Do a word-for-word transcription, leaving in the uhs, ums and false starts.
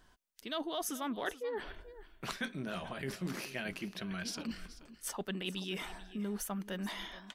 Do you know who else is on board here? No, I kind of keep to myself. I was hoping maybe you knew something.